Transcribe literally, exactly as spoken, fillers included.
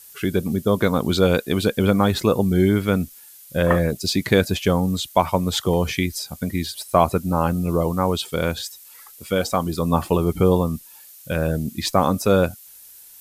didn't we, Doug? And it was a it was a, it was a nice little move, and uh, to see Curtis Jones back on the score sheet. I think he's started nine in a row now as first. The first time he's done that for Liverpool, and um, he's starting to